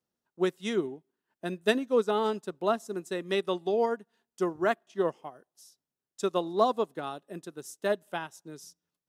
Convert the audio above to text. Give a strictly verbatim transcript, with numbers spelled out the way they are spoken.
with you. And then he goes on to bless them and say, may the Lord direct your hearts to the love of God and to the steadfastness